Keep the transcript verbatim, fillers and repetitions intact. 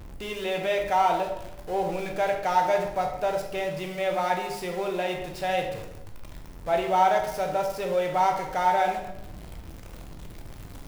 लेबे काल ओ हुनकर कागज पत्तर के जिम्मेवारी सेहो लैत छथि। परिवारक सदस्य होयबाक कारण